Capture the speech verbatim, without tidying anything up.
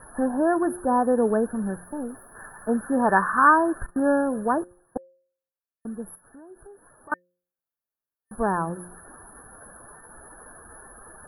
Her hair was gathered away from her face, and she had a high, pure, white face and the straightest brows.